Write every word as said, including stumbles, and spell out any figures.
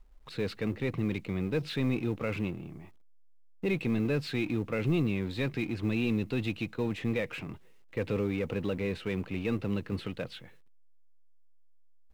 с конкретными рекомендациями и упражнениями. Рекомендации и упражнения взяты из моей методики Coaching Action, которую я предлагаю своим клиентам на консультациях.